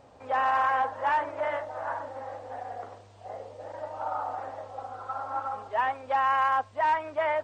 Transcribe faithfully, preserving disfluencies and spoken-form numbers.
جنگ جنگ جنگ